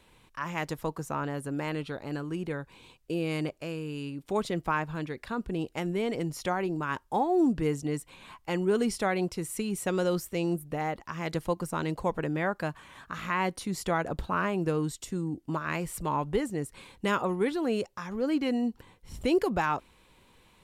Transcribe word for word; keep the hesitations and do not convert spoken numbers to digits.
I had to focus on as a manager and a leader in a Fortune five hundred company, and then in starting my own business and really starting to see some of those things that I had to focus on in corporate America, I had to start applying those to my small business. Now, originally, I really didn't think about